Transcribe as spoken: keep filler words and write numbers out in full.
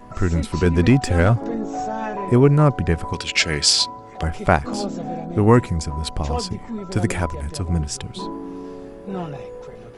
Prudence forbid the detail, it would not be difficult to trace, by facts, the workings of this policy to the cabinets of ministers.